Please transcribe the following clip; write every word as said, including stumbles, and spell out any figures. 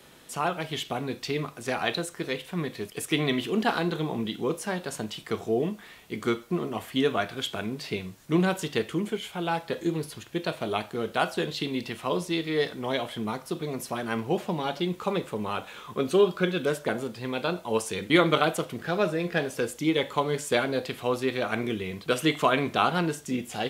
zahlreiche spannende Themen sehr altersgerecht vermittelt. Es ging nämlich unter anderem um die Urzeit, das antike Rom, Ägypten und noch viele weitere spannende Themen. Nun hat sich der Thunfisch Verlag, der übrigens zum Splitter Verlag gehört, dazu entschieden, die T V-Serie neu auf den Markt zu bringen, und zwar in einem hochformatigen Comic-Format. Und so könnte das ganze Thema dann aussehen. Wie man bereits auf dem Cover sehen kann, ist der Stil der Comics sehr an der T V-Serie angelehnt. Das liegt vor allen Dingen daran, dass die Zeichnungen